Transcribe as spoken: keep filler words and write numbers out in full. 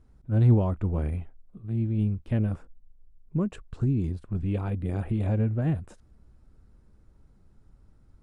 Then he walked away, leaving Kenneth much pleased with the idea he had advanced.